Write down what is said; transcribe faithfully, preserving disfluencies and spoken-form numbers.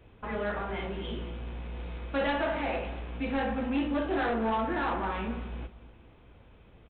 popular on the N B E. But that's okay, because when we looked at our longer outline,